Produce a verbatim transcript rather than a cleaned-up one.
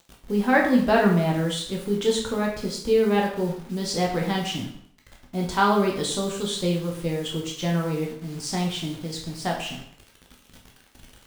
we hardly better matters if we just correct his theoretical misapprehension and tolerate the social state of affairs which generated and sanctioned his conception.